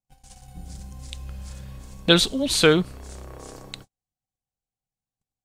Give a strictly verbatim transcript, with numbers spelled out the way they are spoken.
There's also